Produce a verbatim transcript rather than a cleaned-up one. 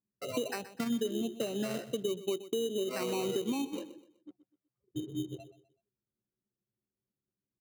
Et afin de nous permettre de voter les amendements,